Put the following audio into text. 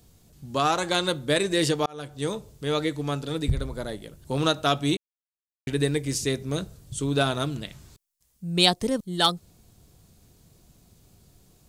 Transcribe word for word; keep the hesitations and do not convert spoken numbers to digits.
බාර ගන්න බැරි දේශපාලඥයෝ මේ වගේ කුමන්ත්‍රණ දිගටම කරයි කියලා. කොහොමුණත් අපි ඉඩ දෙන්න කිසිසේත්ම සූදානම් නැහැ. මේ අතර ලං